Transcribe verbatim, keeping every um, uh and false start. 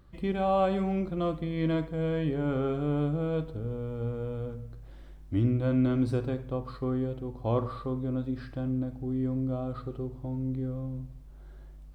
Királyunknak énekeljetek! Minden nemzetek tapsoljatok, harsogjon az Istennek újjongásatok hangja.